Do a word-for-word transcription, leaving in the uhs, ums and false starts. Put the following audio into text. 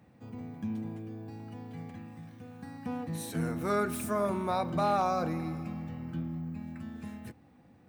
Severed from my body,